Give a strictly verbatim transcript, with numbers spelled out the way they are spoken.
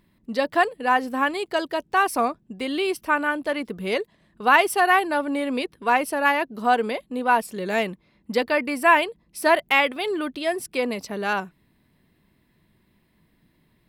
जखन राजधानी कलकत्तासँ दिल्ली स्थानान्तरित भेल, वायसराय नवनिर्मित वायसरायक घरमे निवास लेलनि, जकर डिजाइन सर एडविन लुटियंस कयने छलाह।